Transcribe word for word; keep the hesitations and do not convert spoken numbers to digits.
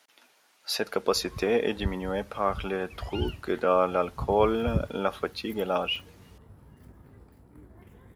Cette capacité est diminuée par les drogues, l'alcool, la fatigue et l'âge.